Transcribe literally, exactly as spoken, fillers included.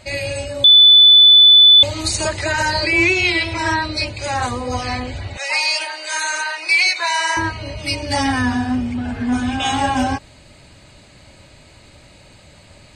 Kung sakali man ikaw ay mayroon ng ibang minamahal.